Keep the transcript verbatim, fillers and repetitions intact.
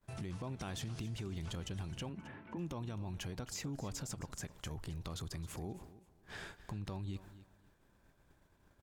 聯邦大選點票仍在進行中，工黨有望取得超過七十六席組建多數政府。工黨以